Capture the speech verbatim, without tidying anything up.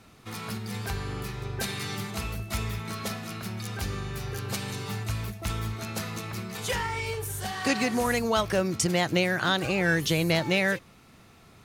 Good, good morning. Welcome to Matt Nair on Air. Jane Matt Nair.